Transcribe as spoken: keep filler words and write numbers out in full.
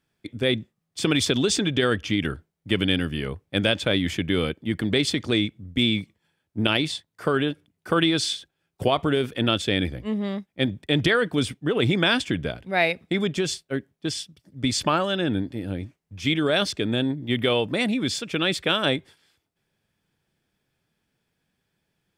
they somebody said, listen to Derek Jeter give an interview, and that's how you should do it. You can basically be nice, courteous, courteous, cooperative, and not say anything. Mm-hmm. And and Derek was really, he mastered that. Right. He would just or just be smiling and, you know, Jeter-esque, and then you'd go, man, he was such a nice guy.